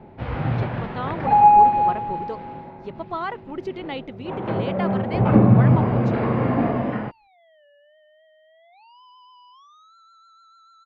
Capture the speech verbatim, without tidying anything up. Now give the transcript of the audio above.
எப்பதான் உனக்கு பொறுப்பு வரப்போகுதோ. எப்ப பாரு குடிச்சிட்டு நைட்டு வீட்டுக்கு லேட்டா வரதே உனக்கு குழம்பா போச்சு.